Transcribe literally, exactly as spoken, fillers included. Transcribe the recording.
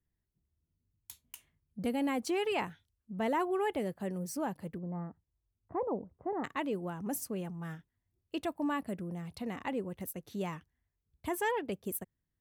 Daga Najeriya, balaguro daga Kano zuwa Kaduna. Kano tana arewa maso yamma, ita kuma Kaduna tana arewa ta tsakiya. Tazarar da ke tsakanin